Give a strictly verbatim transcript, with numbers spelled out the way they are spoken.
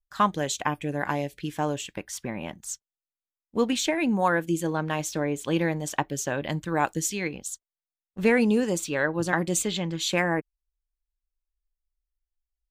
accomplished after their I F P fellowship experience. We'll be sharing more of these alumni stories later in this episode and throughout the series. Very new this year was our decision to share our